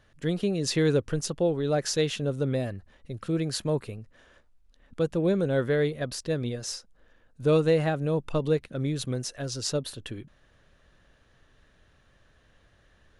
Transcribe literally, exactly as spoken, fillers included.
Drinking is here the principal relaxation of the men, including smoking, but the women are very abstemious, though they have no public amusements as a substitute.